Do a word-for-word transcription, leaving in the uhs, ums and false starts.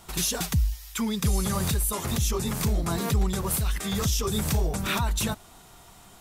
دیشب تو این دنیایی که ساختی شدیم تو، من این دنیا با سختی ها شدیم پو. هرچند